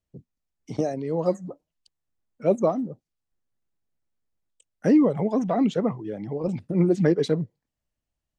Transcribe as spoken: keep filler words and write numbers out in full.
يعني هو غصب غصب عنه. أيوه، هو غصب عنه شبهه، يعني هو غصب عنه لازم هيبقى شبهه.